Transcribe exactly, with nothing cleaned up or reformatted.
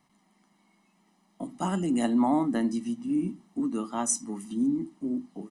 On parle également d'individus ou de races bovines ou autres.